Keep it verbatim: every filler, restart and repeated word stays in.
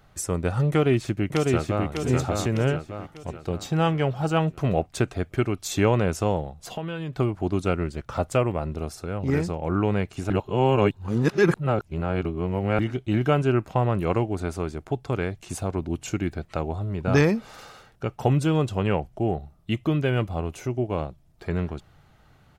있었는데 한겨레 이십일 기자가 자신을 어떤 친환경 화장품 업체 대표로 지원해서 서면 인터뷰 보도자를 이제 가짜로 만들었어요. 예? 그래서 언론의 기사를 여러 이나이로 일간지를 포함한 여러 곳에서 이제 포털에 기사로 노출이 됐다고 합니다. 네? 그러니까 검증은 전혀 없고 입금되면 바로 출고가 되는 거죠.